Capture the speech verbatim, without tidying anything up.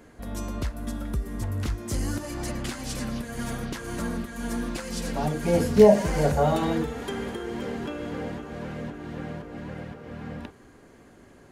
Marquez dia ya kan.